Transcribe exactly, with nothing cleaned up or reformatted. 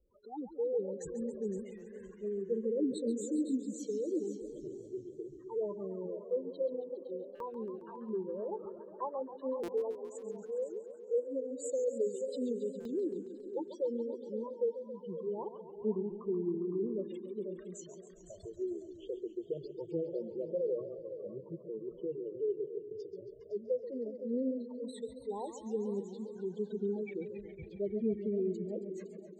然后我参与嗯跟着认真心以前alors aujourd'hui Anne Anne avant tout de la concentrer et nous sommes les études de vie au piano n'importe du bois et donc la chute de la conscience. Exactement, nous sommes sur place, il y a une équipe de détournage qui va venir filmer une direct.